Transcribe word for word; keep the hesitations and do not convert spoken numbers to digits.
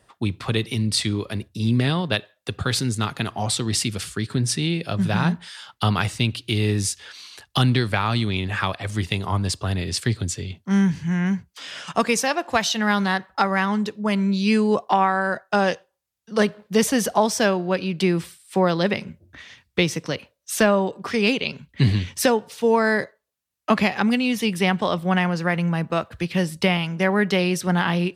we put it into an email that the person's not going to also receive a frequency of mm-hmm. that, um, I think is undervaluing how everything on this planet is frequency. Mm-hmm. Okay. So I have a question around that, around when you are, uh, like, this is also what you do for a living, basically. So creating. Mm-hmm. So for, okay, I'm going to use the example of when I was writing my book, because dang, there were days when I